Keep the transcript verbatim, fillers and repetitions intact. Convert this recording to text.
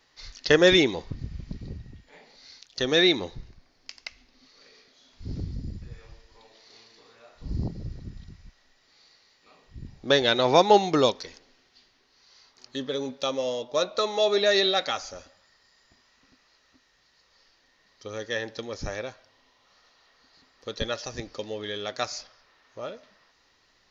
¿Qué medimos? ¿Qué medimos? Venga, nos vamos a un bloque y preguntamos, ¿cuántos móviles hay en la casa? Entonces, que hay gente muy exagerada. Pues tener hasta cinco móviles en la casa, ¿vale?